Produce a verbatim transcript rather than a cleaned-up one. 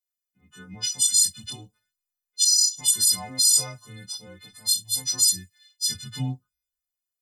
Donc euh, moi je pense que c'est plutôt, je pense que c'est vraiment ça, connaître euh, quelqu'un à cent pour cent, tu vois, c'est, c'est plutôt